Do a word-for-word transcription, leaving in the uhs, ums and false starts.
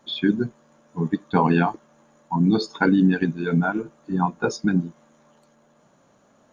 Sud, au Victoria, en Australie-Méridionale et en Tasmanie.